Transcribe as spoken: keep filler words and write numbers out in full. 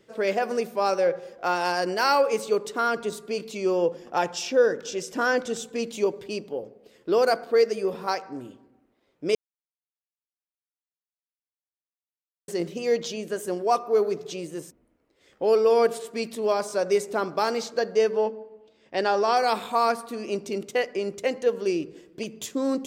Pray, Heavenly Father, uh, now it's your time to speak to your uh, church. It's time to speak to your people. Lord, I pray that you hide me. May and hear Jesus and walk away with Jesus. Oh, Lord, speak to us at this time. Banish the devil and allow our hearts to intent- intentively be tuned